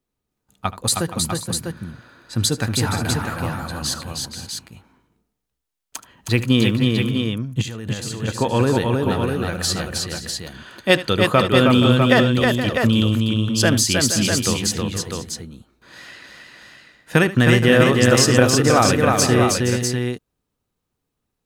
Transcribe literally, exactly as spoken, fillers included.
A k ostatním, a k ostatním jsem se taky hádal z lásky. Řekni jim, řekni, řekni jim, že lidé jsou jako olivy, olivy, olivy, je to duchaplný, je to vtipný, jsem si jistý, že to ocení. Filip nevěděl, zda si bratr dělá legraci,